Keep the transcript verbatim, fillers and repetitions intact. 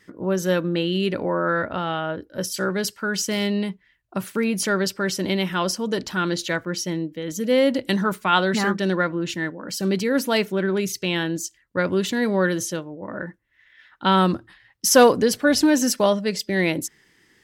was a maid or uh, a service person, a freed service person in a household that Thomas Jefferson visited, and her father yeah. served in the Revolutionary War. So Medira's life literally spans Revolutionary War to the Civil War. Um, so this person has this wealth of experience.